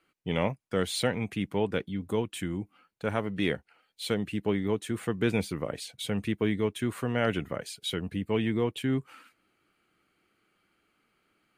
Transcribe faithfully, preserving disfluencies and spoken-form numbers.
You know, there are certain people that you go to to have a beer. Certain people you go to for business advice. Certain people you go to for marriage advice. Certain people you go to